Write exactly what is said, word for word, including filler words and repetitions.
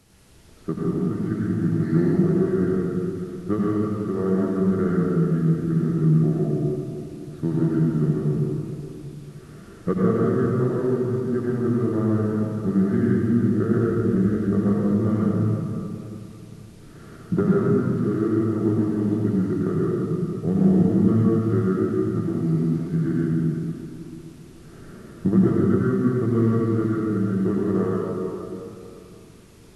Вы